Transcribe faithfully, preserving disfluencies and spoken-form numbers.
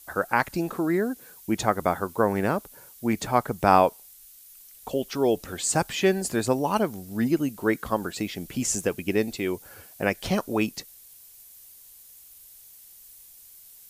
her acting career. We talk about her growing up. We talk about cultural perceptions. There's a lot of really great conversation pieces that we get into, and I can't wait